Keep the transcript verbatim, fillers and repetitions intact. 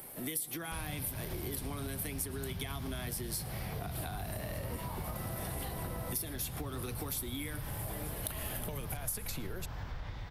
this drive is one of the things that really galvanizes uh, the center's support over the course of the year. Over the past six years,